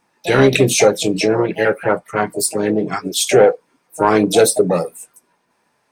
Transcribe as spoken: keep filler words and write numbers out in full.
During construction, German aircraft practiced landing on the strip, flying just above.